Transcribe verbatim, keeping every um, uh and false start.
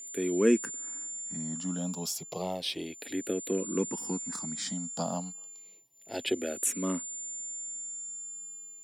Stay Awake. ג'ולי אנדרוס סיפרה שהיא הקליטה אותו לא פחות מ-חמישים פעם, עד שבעצמה